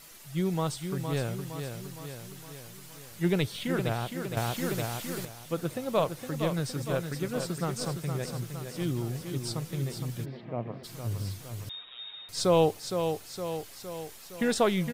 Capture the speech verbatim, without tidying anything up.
You must you forgive. Must, you must, yeah. You're going to hear that, hear that, hear that, hear that. But the thing about the thing forgiveness about is that forgiveness is not something that you do, it's something that you discover. Mm-hmm. So, so, so, so, so, here's how you